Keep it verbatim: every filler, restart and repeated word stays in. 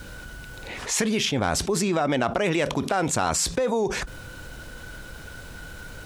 Srdečne vás pozývame na prehliadku tanca a spevu,